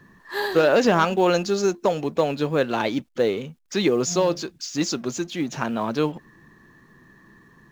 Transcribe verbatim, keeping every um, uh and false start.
对，而且韩国人就是动不动就会来一杯，就有的时候就即使不是聚餐哦，就